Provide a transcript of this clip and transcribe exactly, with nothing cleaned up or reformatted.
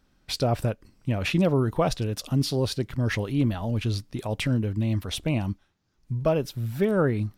stuff that, you know, she never requested. It's unsolicited commercial email, which is the alternative name for spam, but it's very